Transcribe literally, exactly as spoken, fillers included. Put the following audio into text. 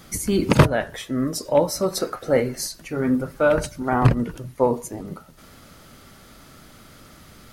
Seat elections also took place during the first round of voting.